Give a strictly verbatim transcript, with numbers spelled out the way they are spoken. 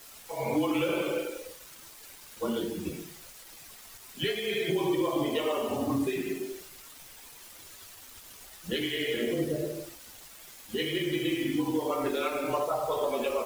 góor la wala jigéen léegi góor di wax ni jabar bëggul sëy léegi-léegi dañ koy def léegi-léegi di dégg góor boo xam ne danaa ma sax ko sama jabar